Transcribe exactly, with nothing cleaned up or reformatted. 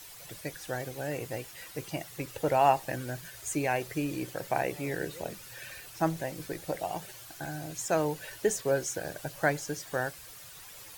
to fix right away. They they can't be put off in the C I P for five years like some things we put off. Uh, so this was a, a crisis for our